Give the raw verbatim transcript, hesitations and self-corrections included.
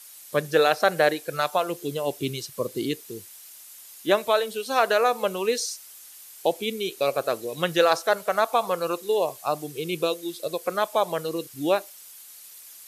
penjelasan dari kenapa lu punya opini seperti itu. Yang paling susah adalah menulis opini kalau kata gue. Menjelaskan kenapa menurut lu album ini bagus. Atau kenapa menurut gue